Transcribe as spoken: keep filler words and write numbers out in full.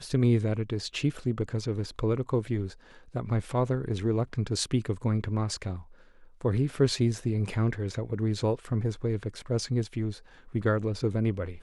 to me that it is chiefly because of his political views that my father is reluctant to speak of going to Moscow, for he foresees the encounters that would result from his way of expressing his views regardless of anybody.